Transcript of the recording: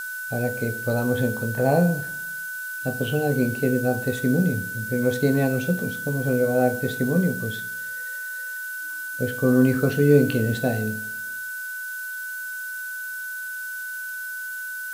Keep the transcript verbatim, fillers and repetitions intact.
para que podamos encontrar la persona a quien quiere dar testimonio. Pero nos tiene a nosotros. ¿Cómo se le va a dar testimonio? Pues, pues con un hijo suyo en quien está Él.